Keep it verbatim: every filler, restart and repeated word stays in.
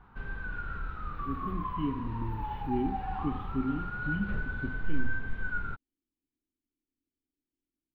Je confirme mon souhait que cela puisse se faire.